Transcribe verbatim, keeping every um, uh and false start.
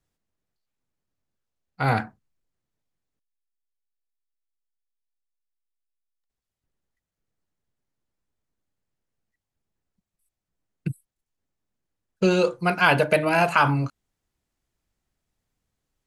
อ่าคือมันอาจจะเป็นวัฒนธรรม